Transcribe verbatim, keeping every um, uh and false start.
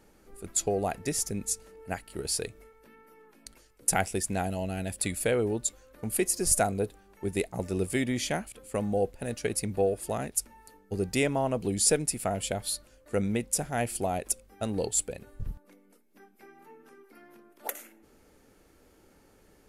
for tour light distance and accuracy. The Titleist nine oh nine F two fairway woods come fitted as standard with the Aldi Le Voodoo shaft for a more penetrating ball flight, or the Diamana Blue seventy-five shafts for a mid to high flight and low spin.